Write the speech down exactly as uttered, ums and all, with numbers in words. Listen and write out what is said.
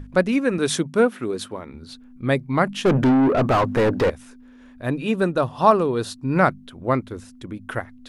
But even the superfluous ones make much ado about their death, and even the hollowest nut wanteth to be cracked.